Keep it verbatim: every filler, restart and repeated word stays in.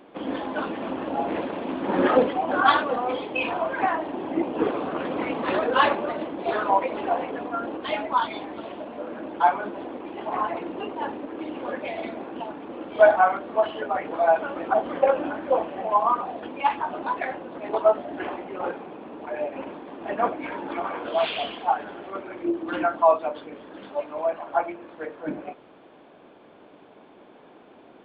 I was, but I was questioning like that. I think that was so far. Yeah, it was ridiculous. I know people do it like that time. We're going to be bringing our college applications. I mean, it's great for